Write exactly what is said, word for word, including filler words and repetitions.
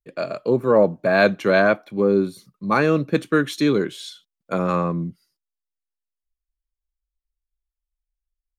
Uh, overall bad draft was my own Pittsburgh Steelers. Um